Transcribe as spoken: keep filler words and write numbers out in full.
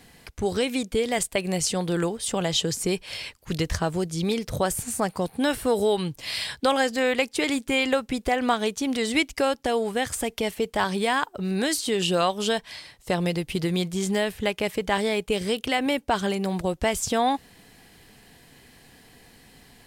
pour éviter la stagnation de l'eau sur la chaussée. Coût des travaux dix mille trois cent cinquante-neuf euros. Dans le reste de l'actualité, l'hôpital maritime de Zuidcote a ouvert sa cafétéria Monsieur Georges. Fermée depuis deux mille dix-neuf, la cafétéria a été réclamée par les nombreux patients.